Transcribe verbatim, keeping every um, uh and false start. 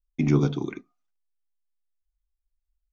giocatori